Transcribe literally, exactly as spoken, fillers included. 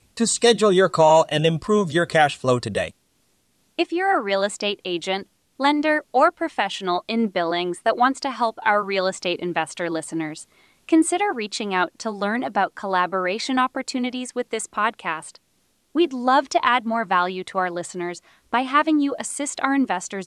to schedule your call and improve your cash flow today. If you're a real estate agent, lender, or professional in Billings that wants to help our real estate investor listeners, consider reaching out to learn about collaboration opportunities with this podcast. We'd love to add more value to our listeners by having you assist our investors